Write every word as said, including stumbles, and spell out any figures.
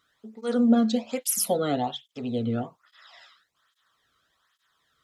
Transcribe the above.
Bunların bence hepsi sona erer gibi geliyor.